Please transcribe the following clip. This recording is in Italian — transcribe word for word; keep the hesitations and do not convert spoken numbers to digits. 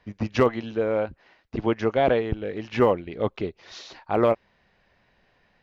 ti giochi il, ti puoi giocare il, il jolly, ok. Allora,